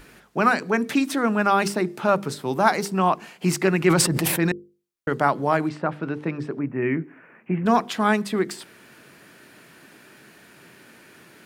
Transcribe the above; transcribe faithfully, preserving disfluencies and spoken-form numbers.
When I, when Peter and when I say purposeful, that is not, he's going to give us a definitive answer about why we suffer the things that we do. He's not trying to explain